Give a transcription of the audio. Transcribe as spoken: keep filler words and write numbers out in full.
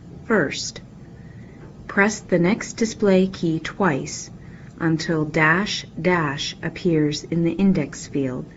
First, press the next display key twice until dash dash appears in the index field.